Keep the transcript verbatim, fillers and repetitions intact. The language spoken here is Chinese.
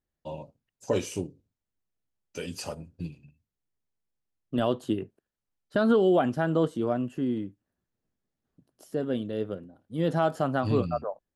呃快速的一餐。嗯，了解。像是我晚餐都喜欢去 Seven Eleven 啊，因为它常常会有那种